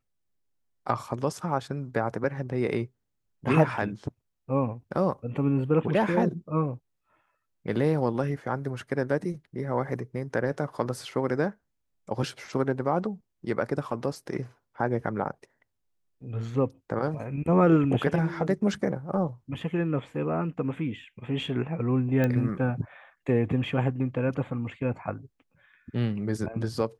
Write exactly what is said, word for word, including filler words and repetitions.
اخلصها عشان بعتبرها ان هي ايه، ليها تحدي. حل. اه. اه، انت بالنسبة لك وليها مشكلة، حل. اه. اللي هي والله في عندي مشكلة دلوقتي ليها واحد اتنين تلاتة، اخلص الشغل ده اخش في الشغل اللي بعده، يبقى كده خلصت ايه، حاجة كاملة عندي. بالظبط. تمام. انما وكده المشاكل حليت مشكلة. اه. المشاكل النفسية بقى، انت مفيش مفيش الحلول دي ان الم- انت ت- تمشي واحد اتنين تلاتة فالمشكلة اتحلت. امم بز- فاهم؟ بالظبط.